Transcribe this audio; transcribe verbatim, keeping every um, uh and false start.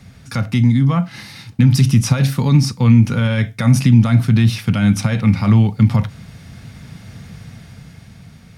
gerade gegenüber, nimmt sich die Zeit für uns und äh, ganz lieben Dank für dich, für deine Zeit und hallo im Podcast.